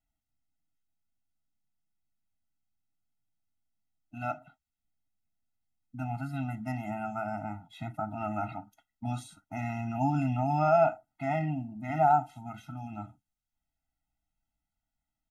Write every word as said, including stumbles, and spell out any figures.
لا، ده معتز الميداني، انا بقى مش هينفع نقول الله يرحمه. بص، آه نقول ان هو كان بيلعب في برشلونة.